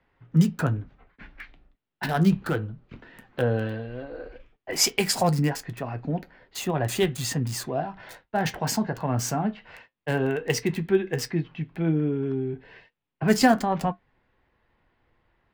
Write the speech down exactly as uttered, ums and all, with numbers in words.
Nikon. Alors Nikon, euh, c'est extraordinaire ce que tu racontes sur la fièvre du samedi soir, page trois cent quatre-vingt-cinq. Euh, est-ce que tu peux, est-ce que tu peux... Ah bah tiens, attends, attends.